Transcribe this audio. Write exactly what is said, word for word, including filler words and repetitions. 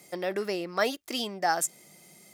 ನಡುವೆ ಮೈತ್ರಿಯಿಂದ